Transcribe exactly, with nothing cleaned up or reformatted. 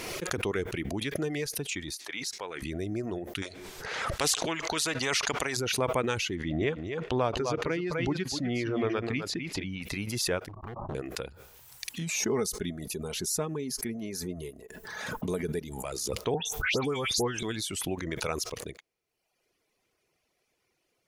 которая прибудет на место через три с половиной минуты. Поскольку задержка произошла по нашей вине, плата за проезд будет снижена на тридцать три и три десятых процента. Еще раз примите наши самые искренние извинения. Благодарим вас за то, что вы воспользовались услугами транспортной компании.